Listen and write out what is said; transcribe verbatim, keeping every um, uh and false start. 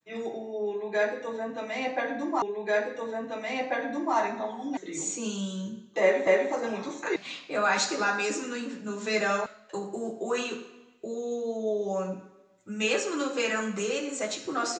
E o, o lugar que eu tô vendo também é perto do mar. O lugar que eu tô vendo também é perto do mar, então não é frio. Sim. Deve, deve fazer muito frio. Eu acho que lá mesmo no, no verão, o, o, o, o, mesmo no verão deles, é tipo o nosso